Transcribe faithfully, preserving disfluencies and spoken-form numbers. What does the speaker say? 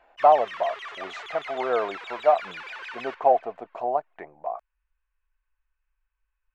Ballad Box was temporarily forgotten in the cult of the collecting box.